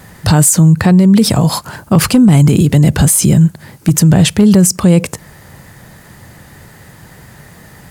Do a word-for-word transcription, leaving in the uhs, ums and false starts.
Passung kann nämlich auch auf Gemeindeebene passieren, wie zum Beispiel das Projekt